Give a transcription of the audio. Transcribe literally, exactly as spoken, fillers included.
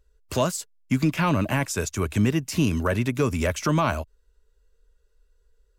Plus, you can count on access to a committed team ready to go the extra mile